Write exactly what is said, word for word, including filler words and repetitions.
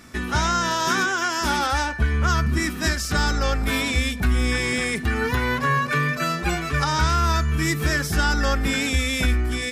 Α, απ' τη Θεσσαλονίκη, απ' τη Θεσσαλονίκη.